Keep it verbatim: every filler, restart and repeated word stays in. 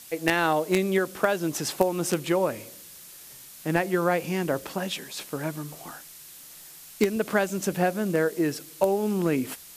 Right now, in your presence is fullness of joy. And at your right hand are pleasures forevermore. In the presence of heaven, there is only